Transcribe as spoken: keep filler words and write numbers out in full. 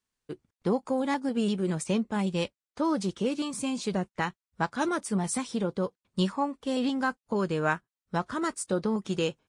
同校ラグビー部の先輩で、当時競輪選手だった若松正弘と日本競輪学校では若松と同期で